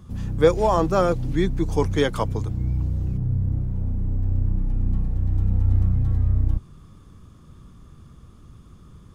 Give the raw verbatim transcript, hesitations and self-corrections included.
Ve o anda büyük bir korkuya kapıldım.